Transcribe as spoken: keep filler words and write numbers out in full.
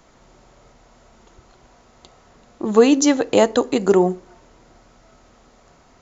выйди в эту игру